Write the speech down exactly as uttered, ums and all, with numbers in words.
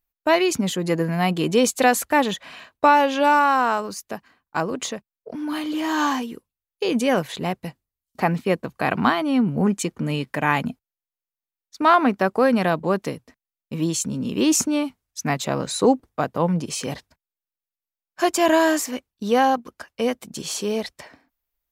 Повиснешь у деда на ноге, десять раз скажешь «пожалуйста», а лучше «умоляю», и дело в шляпе. Конфета в кармане, мультик на экране. С мамой такое не работает. Висни не висни, сначала суп, потом десерт. Хотя разве яблоко — это десерт?